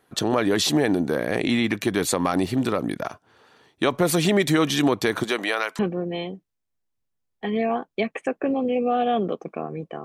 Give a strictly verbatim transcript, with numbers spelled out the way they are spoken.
정말 열심히 했는데 일이 이렇게 돼서 많이 힘들어합니다. 옆에서 힘이 되어주지 못해 그저 미안할 뿐. あのね、あれは約束のネバーランドとかは見た?